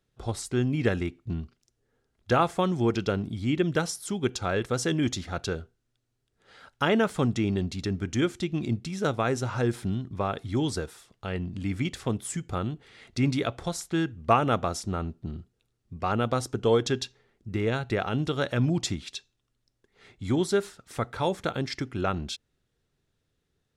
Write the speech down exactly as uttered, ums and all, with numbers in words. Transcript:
Apostel niederlegten. Davon wurde dann jedem das zugeteilt, was er nötig hatte. Einer von denen, die den Bedürftigen in dieser Weise halfen, war Josef, ein Levit von Zypern, den die Apostel Barnabas nannten. Barnabas bedeutet, der, der andere ermutigt. Josef verkaufte ein Stück Land.